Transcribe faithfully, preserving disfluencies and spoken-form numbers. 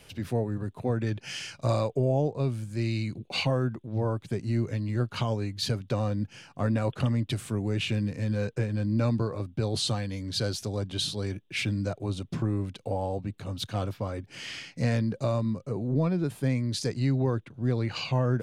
before we recorded, uh, all of the hard work that you and your colleagues have done are now coming to fruition in a, in a number of bill signings as the legislation that was approved all becomes codified. And um, one of the things that you worked really hard